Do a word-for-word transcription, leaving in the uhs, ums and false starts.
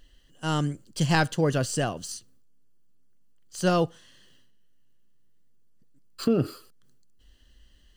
um, to have towards ourselves. So, hmm.